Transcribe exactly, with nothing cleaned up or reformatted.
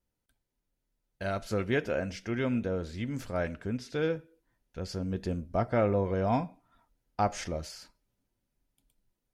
Er absolvierte ein Studium der sieben freien Künste, das er mit dem Baccalaureat abschloss.